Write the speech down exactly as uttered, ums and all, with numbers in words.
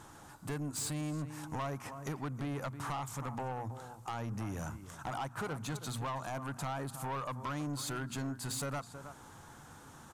Didn't seem like it would be a profitable idea. I, I could have just as well advertised for a brain surgeon to set up